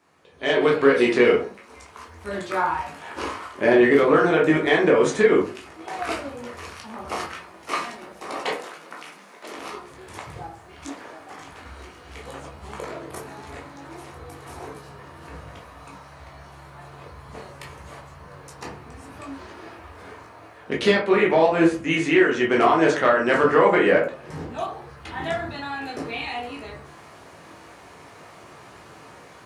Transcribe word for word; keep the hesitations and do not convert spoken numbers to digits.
And with Brittany too. For a jive. And you're going to learn how to do endos too. I can't believe all this, these years you've been on this car and never drove it yet. Nope, I've never been on the van either.